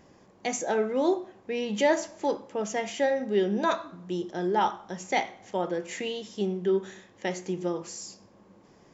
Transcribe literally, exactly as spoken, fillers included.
As a rule, religious foot procession will not be allowed except for the three Hindu festivals